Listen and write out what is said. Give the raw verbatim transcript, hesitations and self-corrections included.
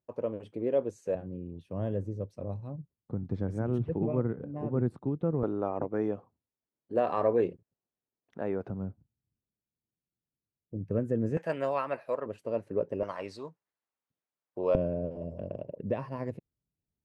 فترة مش كبيرة، بس يعني شغلانة لذيذة بصراحة. كنت بس شغال في مشكلتها اوبر إنها اوبر بت... سكوتر ولا عربية؟ لا، عربية. ايوه تمام. كنت بنزل، ميزتها إن هو عمل حر، بشتغل في الوقت اللي أنا عايزه، وده أحلى حاجة فيه.